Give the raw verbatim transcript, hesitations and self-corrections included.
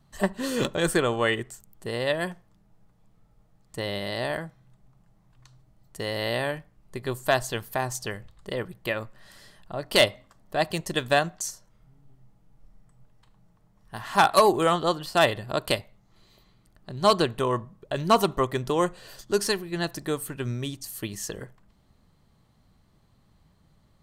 I'm just gonna wait. There. There. There. They go faster and faster. There we go. Okay, back into the vent. Aha! Oh, we're on the other side. Okay. Another door, another broken door. Looks like we're gonna have to go through the meat freezer.